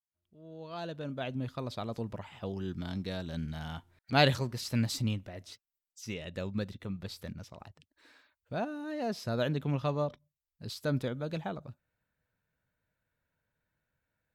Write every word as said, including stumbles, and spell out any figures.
وغالبا بعد ما يخلص على طول بروح احول مانجا، لان ما لي خلق استنى سنين بعد زياده وما ادري كم بستنى صراحه. فيس هذا عندكم الخبر، استمتعوا باقي الحلقه.